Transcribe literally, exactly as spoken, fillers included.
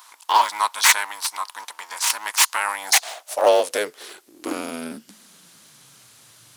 Oh, it's not the same, it's not going to be the same experience for all of them, but